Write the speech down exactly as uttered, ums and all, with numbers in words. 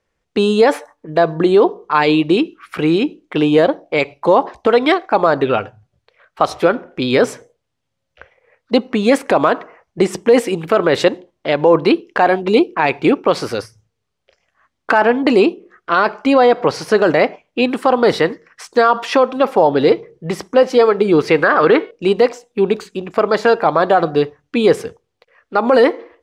P S W I D free clear echo തുടങ്ങിയ കമാൻഡുകളാണ്. First one P S. The P S command displace information about the currently active processes. Currently ആക്റ്റീവായ പ്രോസസ്സുകളുടെ information സ്നാപ്ഷോട്ടിൻ്റെ ഫോമിൽ display ചെയ്യാൻ വേണ്ടി use ചെയ്യുന്ന ഒരു Linux Unix informational കമാൻഡാണെന്ത് P S. നമ്മൾ